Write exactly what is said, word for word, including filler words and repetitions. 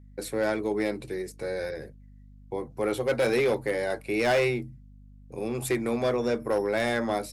Eso es algo bien triste. Por, por eso que te digo que aquí hay un sinnúmero de problemas